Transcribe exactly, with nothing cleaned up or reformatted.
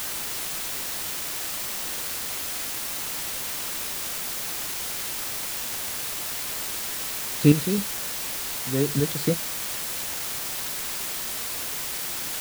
Sí, sí, de, de hecho sí.